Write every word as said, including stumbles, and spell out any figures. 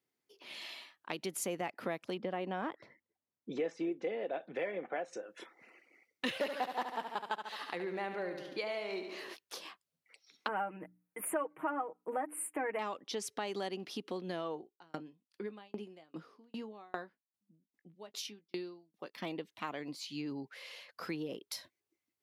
I did say that correctly, did I not? Yes, you did. Very impressive. I remembered. Yay. Um, so, Paul, let's start out just by letting people know, um, reminding them who you are, what you do, what kind of patterns you create.